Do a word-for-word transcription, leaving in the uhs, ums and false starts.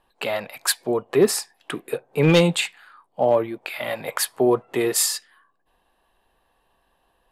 can export this to an image, or you can export this